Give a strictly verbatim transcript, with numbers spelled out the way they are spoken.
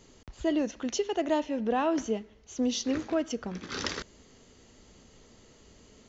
салют включи фотографию в браузе смешным котиком